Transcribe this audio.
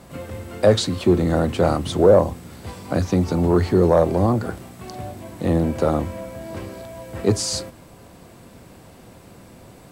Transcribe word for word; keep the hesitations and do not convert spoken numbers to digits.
executing our jobs well, I think then we're here a lot longer. And um, it's